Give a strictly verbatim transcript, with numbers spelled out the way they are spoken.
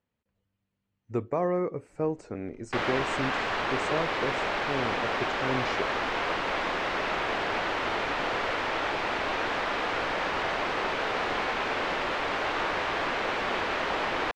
The borough of Felton is adjacent to the southwest corner of the township.